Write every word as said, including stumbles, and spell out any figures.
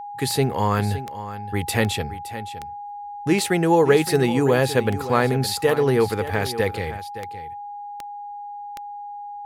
Focusing on retention. Lease renewal rates in the U S have been climbing steadily over the past decade.